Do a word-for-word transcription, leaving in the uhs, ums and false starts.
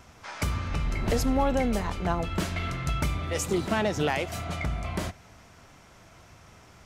It's more than that now. The steel pan is life.